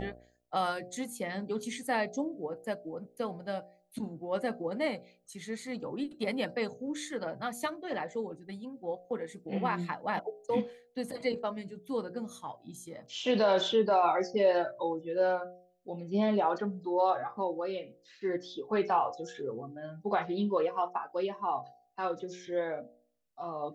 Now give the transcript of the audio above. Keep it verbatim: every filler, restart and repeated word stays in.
呃，之前尤其是在中国，在国在我们的祖国，在国内其实是有一点点被忽视的。那相对来说，我觉得英国或者是国外、嗯、海外、欧洲对在这一方面就做得更好一些。是的，是的，而且我觉得我们今天聊这么多，然后我也是体会到，就是我们不管是英国也好，法国也好，还有就是呃。